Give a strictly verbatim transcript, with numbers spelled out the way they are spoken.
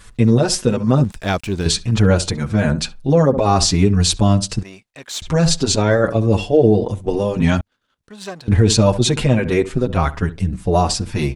In less than a month after this interesting event, Laura Bassi, in response to the expressed desire of the whole of Bologna, presented herself as a candidate for the doctorate in philosophy.